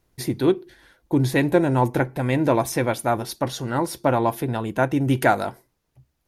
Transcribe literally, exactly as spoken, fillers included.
sol·licitud consenten en el tractament de les seves dades personals per a la finalitat indicada.